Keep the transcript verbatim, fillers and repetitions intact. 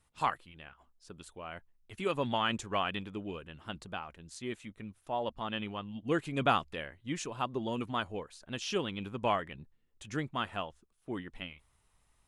"Hark ye now," said the squire, "if you have a mind to ride into the wood and hunt about and see if you can fall upon anyone lurking about there, you shall have the loan of my horse, and a shilling into the bargain, to drink my health for your pain."